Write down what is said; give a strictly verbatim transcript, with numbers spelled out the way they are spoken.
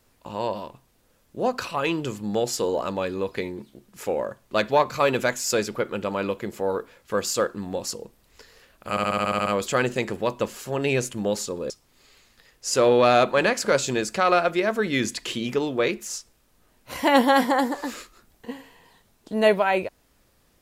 Oh, what kind of muscle am I looking for? Like, what kind of exercise equipment am I looking for for a certain muscle? Uh, I was trying to think of what the funniest muscle is. So, uh, my next question is, Calla, have you ever used Kegel weights? No, but I,